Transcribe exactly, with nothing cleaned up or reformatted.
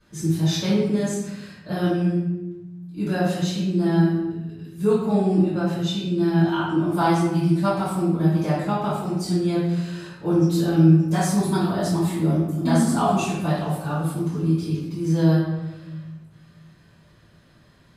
Es ist ein Verständnis ähm, über verschiedene Wirkungen, über verschiedene Arten und Weisen, wie, die Körper fun- oder wie der Körper funktioniert. Und ähm, das muss man doch erstmal führen. Und das ist auch ein Stück weit Aufgabe von Politik, diese